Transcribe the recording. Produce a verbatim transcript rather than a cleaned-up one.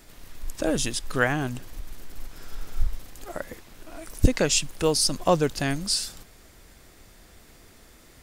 That is just grand. Alright, I think I should build some other things.